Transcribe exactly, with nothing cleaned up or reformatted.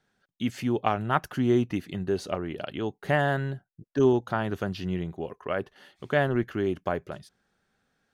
if you are not creative in this area, you can do kind of engineering work, right? You can recreate pipelines.